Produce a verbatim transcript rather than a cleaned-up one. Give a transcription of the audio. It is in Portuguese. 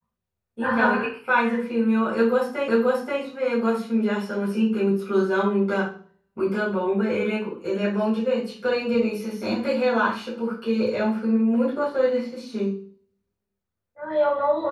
Então, o que que faz o filme? Eu, eu gostei, eu gostei de ver, eu gosto de filme de ação, assim, tem muita explosão, muita, muita bomba. Ele é, ele é bom de ver, te prende ali, você senta e relaxa, porque é um filme muito gostoso de assistir. Não, eu não,